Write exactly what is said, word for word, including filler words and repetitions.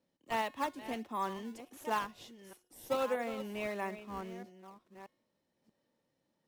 uh, Pattykin Pond slash Southern Nearland Pond